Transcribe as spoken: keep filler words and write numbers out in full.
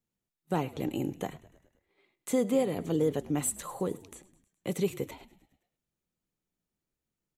Verkligen inte. Tidigare var livet mest skit. Ett riktigt